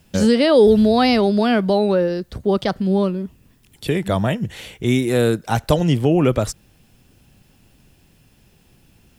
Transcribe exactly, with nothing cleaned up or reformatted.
Je dirais au moins, au moins un bon euh, trois quatre mois. Là. OK, quand même. Et euh, à ton niveau, là, parce